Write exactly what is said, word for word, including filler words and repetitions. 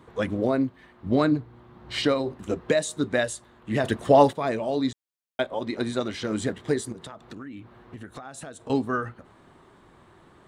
like one one show, the best of the best. You have to qualify at all these all the these other shows. You have to place in the top three. If your class has over